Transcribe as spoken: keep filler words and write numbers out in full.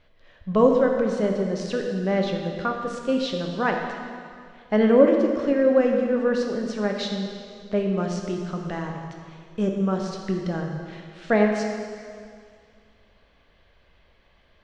Both represent in a certain measure the confiscation of right, and in order to clear away universal insurrection, they must be combated. It must be done. France